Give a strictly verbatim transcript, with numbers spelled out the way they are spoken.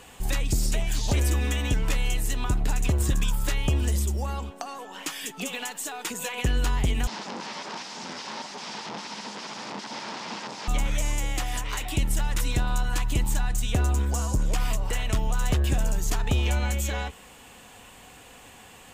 Face it, way too many bands in my pocket to be famous. Whoa, oh, you cannot talk cause I get a lot and I'm yeah, yeah, I can't talk to y'all, I can't talk to y'all. Whoa, whoa, they know why, cause I be all on top.